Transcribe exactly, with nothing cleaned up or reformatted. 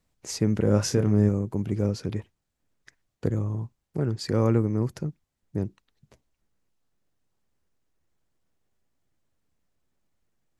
siempre va a ser medio complicado salir. Pero bueno, si hago algo que me gusta, bien.